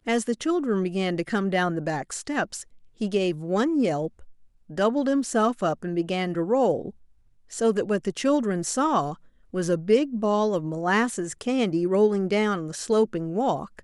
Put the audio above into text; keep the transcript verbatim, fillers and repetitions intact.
As the children began to come down the back steps, he gave one yelp, doubled himself up, and began to roll, so that what the children saw was a big ball of molasses candy rolling down the sloping walk.